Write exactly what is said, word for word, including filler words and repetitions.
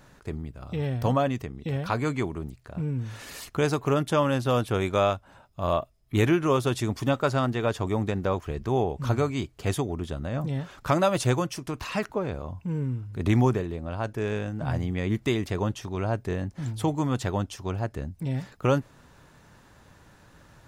됩니다. 예. 더 많이 됩니다. 예. 가격이 오르니까. 음. 그래서 그런 차원에서 저희가 어, 예를 들어서 지금 분양가 상한제가 적용된다고 그래도 음. 가격이 계속 오르잖아요. 예. 강남의 재건축도 다 할 거예요. 음. 리모델링을 하든 음. 아니면 일 대일 재건축을 하든 음. 소규모 재건축을 하든 예. 그런